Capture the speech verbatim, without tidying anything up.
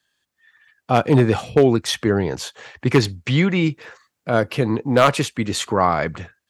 uh, into the whole experience, because beauty uh, can not just be described